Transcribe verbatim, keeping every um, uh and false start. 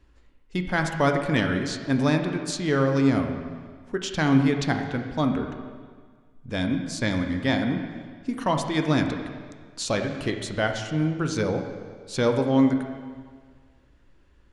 He passed by the Canaries and landed at Sierra Leone, which town he attacked and plundered. Then, sailing again, he crossed the Atlantic, sighted Cape Sebastian in Brazil, sailed along the